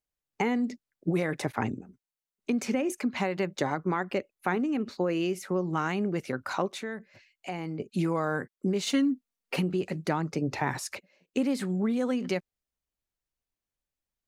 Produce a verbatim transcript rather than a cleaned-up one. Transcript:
and where to find them. In today's competitive job market, finding employees who align with your culture and your mission can be a daunting task. It is really difficult